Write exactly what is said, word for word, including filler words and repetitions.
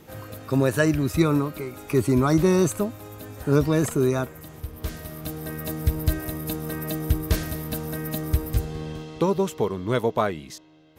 como esa ilusión, ¿no? Que, que si no hay de esto, no se puede estudiar. Todos por un nuevo país.